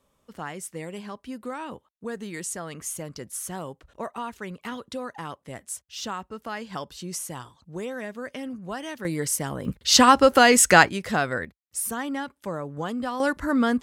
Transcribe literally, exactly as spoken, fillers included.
Shopify's there to help you grow. Whether you're selling scented soap or offering outdoor outfits, Shopify helps you sell. Wherever and whatever you're selling, Shopify's got you covered. Sign up for a one dollar per month